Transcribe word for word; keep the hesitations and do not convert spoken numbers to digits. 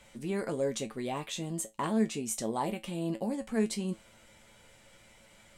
severe allergic reactions, allergies to lidocaine, or the protein